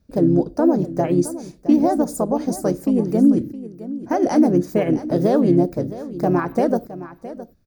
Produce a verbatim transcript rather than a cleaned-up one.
كالمؤتمر التعيس في هذا الصباح الصيفي الجميل. هل أنا بالفعل غاوي نكد كما اعتادت